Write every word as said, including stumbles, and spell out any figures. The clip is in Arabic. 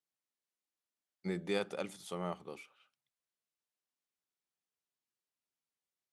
نديها ألف وتسعمية وحداشر.